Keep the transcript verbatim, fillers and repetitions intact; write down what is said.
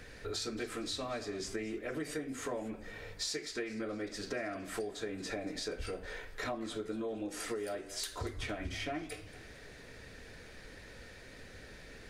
Some different sizes. The everything from sixteen millimeters down, fourteen, ten, et cetera, comes with the normal three eighths quick change shank.